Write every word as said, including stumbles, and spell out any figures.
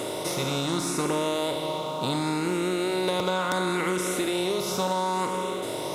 يسرا إن مع العسر يسرا